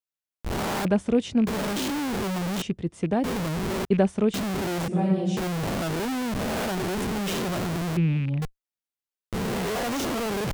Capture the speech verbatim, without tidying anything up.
о досрочном прекращении председателя и досрочном избрании члена правления.